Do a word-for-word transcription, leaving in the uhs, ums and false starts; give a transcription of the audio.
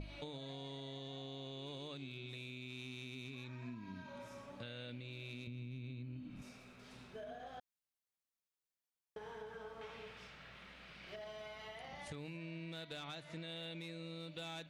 الضالين آمين. ثم بعثنا من بعد